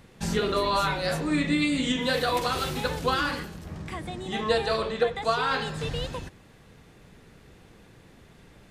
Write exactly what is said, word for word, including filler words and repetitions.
Skill doang ya. Wih, di Yimnya jauh banget di depan. Yimnya jauh di depan.